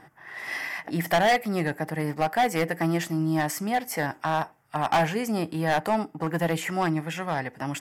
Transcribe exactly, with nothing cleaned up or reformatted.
И вторая книга, которая есть в блокаде, это, конечно, не о смерти, а о жизни и о том, благодаря чему они выживали. Потому что